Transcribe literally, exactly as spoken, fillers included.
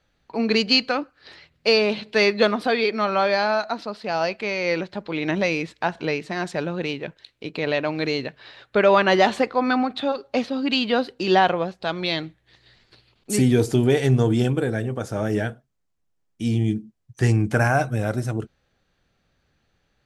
un grillito. Este, yo no sabía, no lo había asociado de que los chapulines le, dis- a- le dicen hacia los grillos y que él era un grillo. Pero bueno, ya se come mucho esos grillos y larvas también. Sí, Y- yo estuve en noviembre del año pasado allá y de entrada me da risa